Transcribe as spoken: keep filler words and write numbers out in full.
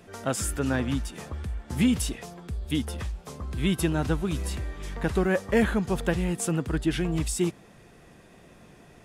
Остановите. Вите, Вите, Вите надо выйти, которая эхом повторяется на протяжении всей